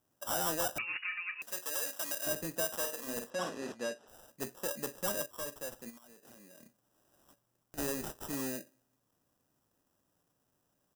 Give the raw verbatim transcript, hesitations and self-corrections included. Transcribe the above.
I don't know what I think that's it. The point is that the, the point of protest, in my opinion, is to